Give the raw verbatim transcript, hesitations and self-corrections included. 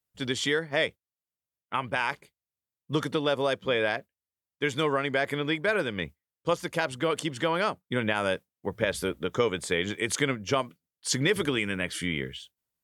to this year, hey, I'm back. Look at the level I played at. There's no running back in the league better than me. Plus, the cap go, keeps going up. You know, now that we're past the, the COVID stage, it's going to jump significantly in the next few years.